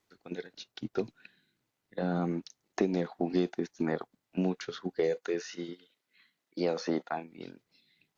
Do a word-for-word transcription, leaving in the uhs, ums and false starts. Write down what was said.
cuando era chiquito era mm, tener juguetes, tener muchos juguetes y, y así también.